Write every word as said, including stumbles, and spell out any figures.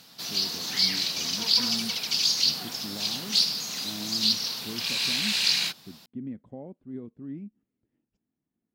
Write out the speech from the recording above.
so that you are listening and it's live on Voice F M. So give me a call, three oh three,